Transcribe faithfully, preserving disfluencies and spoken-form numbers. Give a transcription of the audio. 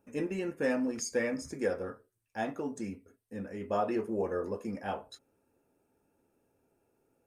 Indian family stands together, ankle deep in a body of water looking out.